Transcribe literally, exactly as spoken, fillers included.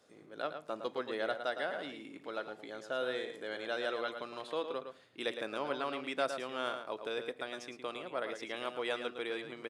¿verdad? Tanto por llegar hasta acá y por la confianza de, de venir a dialogar con nosotros. Y le extendemos, ¿verdad?, una invitación a, a ustedes que están en sintonía para que sigan apoyando el periodismo investigador.